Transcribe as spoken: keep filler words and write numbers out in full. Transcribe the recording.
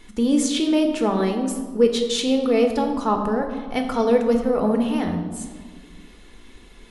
These she made drawings, which she engraved on copper and colored with her own hands.